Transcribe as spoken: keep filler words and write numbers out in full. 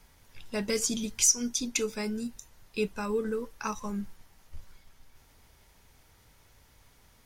La basilique Santi Giovanni e Paolo à Rome.